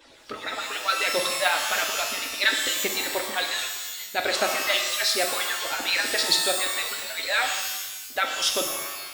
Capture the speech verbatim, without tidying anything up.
Programa Global de Acogida para Población Inmigrante, que tiene por finalidad la prestación de ayudas y apoyo a migrantes en situación de vulnerabilidad. Damos con